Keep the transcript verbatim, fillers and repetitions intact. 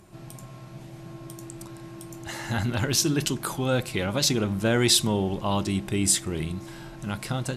And there is a little quirk here. I've actually got a very small R D P screen, and I can't